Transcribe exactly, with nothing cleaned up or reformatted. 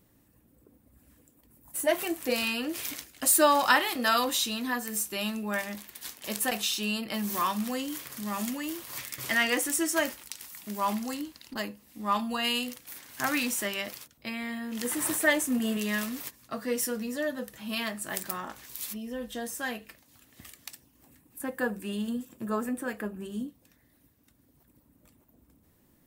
Second thing, so I didn't know Shein has this thing where it's like Shein and Romwe, Romwe, and I guess this is like Romwe, like Romwe, however you say it. And this is a size medium. Okay, so these are the pants I got. These are just like, it's like a V. It goes into like a V.